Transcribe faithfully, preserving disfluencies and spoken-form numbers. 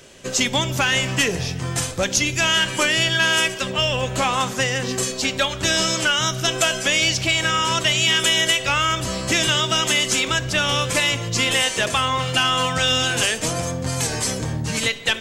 She won't find dish, but she got way like the old crawfish. She don't do nothing but raise cane all day. I mean, it comes to love her when she much okay. She let the bone down run. She let the